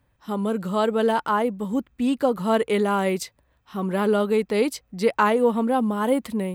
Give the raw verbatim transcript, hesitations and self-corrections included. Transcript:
हमर घरवला आइ बहुत पी कऽ घर अयलाह अछि। हमरा लगैत अछि जे आइ ओ हमरा मारथि नहि।